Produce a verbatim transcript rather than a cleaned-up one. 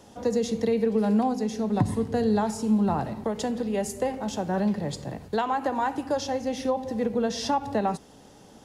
optzeci și trei virgulă nouăzeci și opt la sută la simulare. Procentul este așadar în creștere. La matematică, șaizeci și opt virgulă șapte la sută.